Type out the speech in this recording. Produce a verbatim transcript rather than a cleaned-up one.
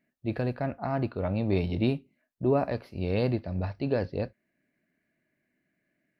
dikalikan A dikurangi B. Jadi dua X Y ditambah tiga Z